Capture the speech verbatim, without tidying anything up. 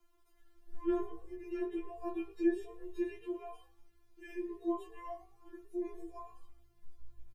Nous avons décidé de nous adopter sur le territoire et nous continuerons à le promouvoir.